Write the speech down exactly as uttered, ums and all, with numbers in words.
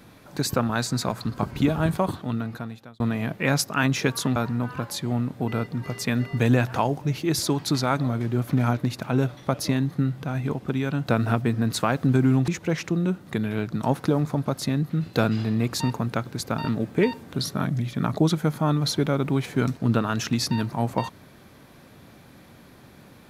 Das ist dann meistens auf dem Papier einfach und dann kann ich da so eine Ersteinschätzung, ob eine Operation oder den Patienten welltauglich ist sozusagen, weil wir dürfen ja halt nicht alle Patienten da hier operieren. Dann habe ich einen zweiten Berührung, die Sprechstunde, generell eine Aufklärung vom Patienten. Dann den nächsten Kontakt ist da im O P, das ist eigentlich das Narkoseverfahren, was wir da durchführen und dann anschließend im Aufwach.